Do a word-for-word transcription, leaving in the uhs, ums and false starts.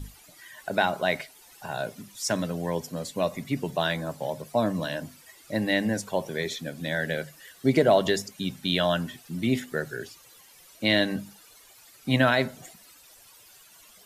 about like uh, some of the world's most wealthy people buying up all the farmland. And then this cultivation of narrative, we could all just eat Beyond Beef burgers. And, you know, I,